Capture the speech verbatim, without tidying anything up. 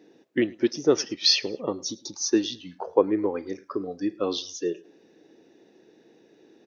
Une petite inscription indique qu'il s'agit d'une croix mémorielle commandée par Gisèle.